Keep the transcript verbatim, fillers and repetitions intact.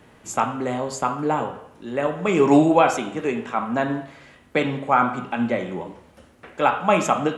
ซ้ำแล้วซ้ำเล่าแล้วไม่รู้ว่าสิ่งที่ตัวเองทำนั้นเป็นความผิดอันใหญ่หลวงกลับไม่สำนึก